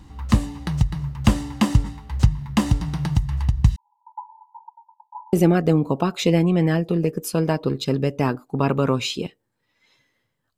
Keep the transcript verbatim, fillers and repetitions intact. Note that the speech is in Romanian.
Zemat de un copac ședea nimeni altul decât soldatul cel beteag, cu barbă roșie.